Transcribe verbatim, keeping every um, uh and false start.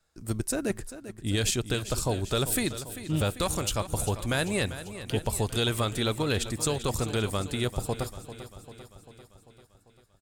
ובצדק, יש יותר תחרות על הפיד, והתוכן שלך פחות מעניין, או פחות רלוונטי לגולש. תיצור תוכן רלוונטי, יהיה פחות...